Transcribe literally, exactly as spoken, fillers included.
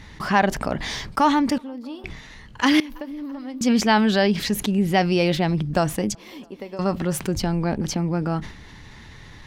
hardcore. Kocham tych ludzi, ale w pewnym momencie myślałam, że ich wszystkich zawiję, już miałam ich dosyć i tego po prostu ciągłe, ciągłego